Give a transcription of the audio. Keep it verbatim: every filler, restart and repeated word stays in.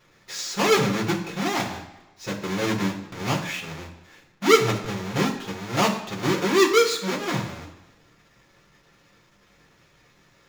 "Sorry, little care," said the lady, blushing. "You have been making love to me all this while."